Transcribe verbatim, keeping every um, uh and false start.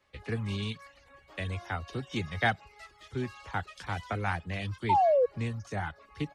เรื่องนี้แต่ในข่าวธุรกิจนะครับพืชผักขาดตลาดในอังกฤษเนื่องจากพิษ